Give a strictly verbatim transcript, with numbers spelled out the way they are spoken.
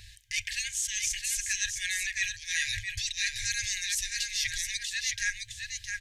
Ekran sayısı kadar önemli bir önemli bir kahramanları sever, çıkarmak üzereyken